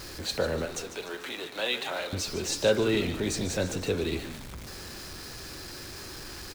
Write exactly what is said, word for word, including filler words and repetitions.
Experiments have been repeated many times with steadily increasing sensitivity.